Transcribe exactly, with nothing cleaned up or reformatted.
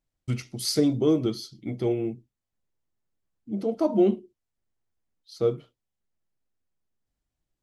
do tipo cem bandas, então, então tá bom, sabe?